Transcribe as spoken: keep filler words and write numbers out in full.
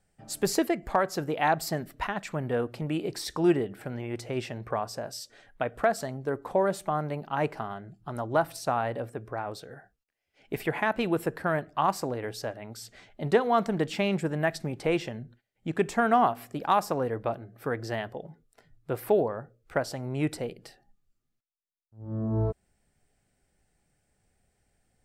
Specific parts of the Absinthe patch window can be excluded from the mutation process by pressing their corresponding icon on the left side of the browser. If you're happy with the current oscillator settings and don't want them to change with the next mutation, you could turn off the oscillator button, for example, before pressing Mutate.